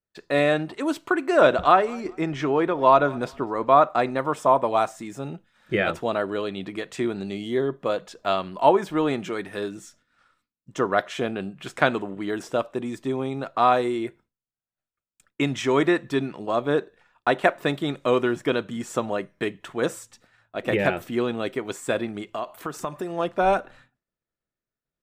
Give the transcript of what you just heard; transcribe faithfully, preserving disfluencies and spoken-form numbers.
and it was pretty good. I enjoyed a lot of Mister Robot. I never saw the last season. Yeah. That's one I really need to get to in the new year, but um, always really enjoyed his direction and just kind of the weird stuff that he's doing. I enjoyed it, didn't love it. I kept thinking, oh, there's going to be some like big twist. Like I yeah. kept feeling like it was setting me up for something like that.